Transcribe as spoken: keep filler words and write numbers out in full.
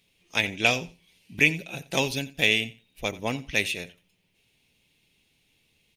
and love bring a thousand pain for one pleasure.